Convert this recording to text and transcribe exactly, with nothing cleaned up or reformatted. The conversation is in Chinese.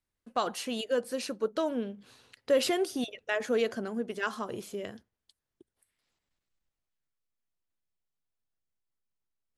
保持一个姿势不动，对身体来说也可能会比较好一些。